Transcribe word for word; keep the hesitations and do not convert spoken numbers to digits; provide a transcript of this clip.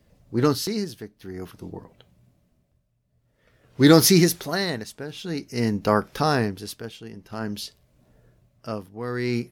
We don't see his victory over the world. We don't see his plan, especially in dark times, especially in times of worry